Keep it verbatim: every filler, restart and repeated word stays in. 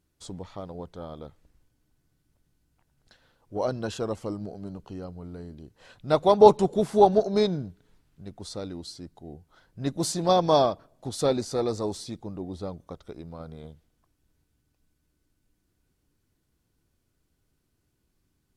subhanahu wa ta'ala, wa anna sharafa almu'min qiyamul layli, na kwamba utukufu wa mu'min ni kusali usiku, ni kusimama kusali sala za usiku. Ndugu zangu katika imani,